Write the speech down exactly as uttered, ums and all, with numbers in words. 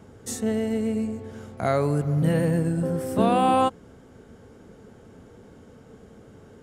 Say I would never fall.